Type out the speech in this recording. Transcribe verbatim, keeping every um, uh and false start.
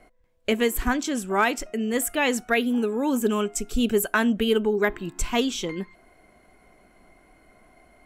If his hunch is right, and this guy is breaking the rules in order to keep his unbeatable reputation,